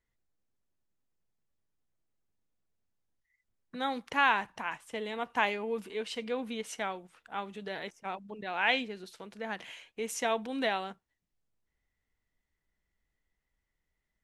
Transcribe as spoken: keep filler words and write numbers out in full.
Não, tá, tá. Selena tá. Eu, ouvi- eu cheguei a ouvir esse álbum, áudio dela, esse álbum dela. Ai, Jesus, tô falando tudo errado. Esse álbum dela.